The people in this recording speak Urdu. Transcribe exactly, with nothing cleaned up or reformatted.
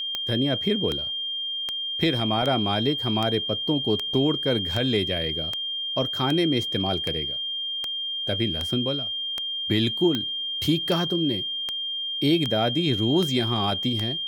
دھنیا پھر بولا، پھر ہمارا مالک ہمارے پتوں کو توڑ کر گھر لے جائے گا اور کھانے میں استعمال کرے گا۔ تبھی لہسن بولا، بالکل ٹھیک کہا تم نے، ایک دادی روز یہاں آتی ہیں